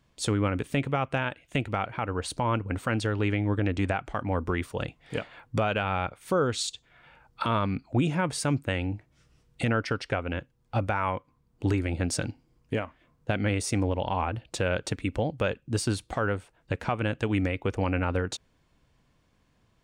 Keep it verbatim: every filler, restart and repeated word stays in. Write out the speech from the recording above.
So we want to think about that, think about how to respond when friends are leaving. We're going to do that part more briefly. Yeah. But uh, first, um, we have something in our church covenant about leaving Hinson. Yeah. That may seem a little odd to, to people, but this is part of the covenant that we make with one another. It's